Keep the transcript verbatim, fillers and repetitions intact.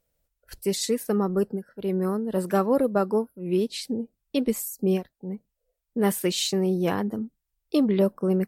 В тиши самобытных времен разговоры богов вечны и бессмертны, насыщенный ядом и блеклыми